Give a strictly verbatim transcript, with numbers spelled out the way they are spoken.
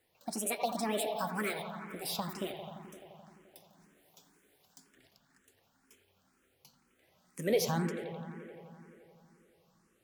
which is exactly the geometry of one alley for this shaft here. The minute hand